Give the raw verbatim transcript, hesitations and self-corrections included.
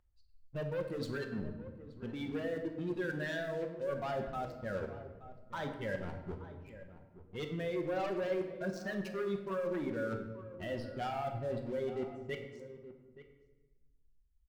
The book is written to be read either now or by posterity. I care not which. It may well wait a century for a reader, as God has waited six